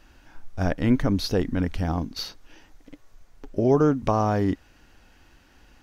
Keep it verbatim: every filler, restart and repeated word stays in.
uh, income statement accounts ordered by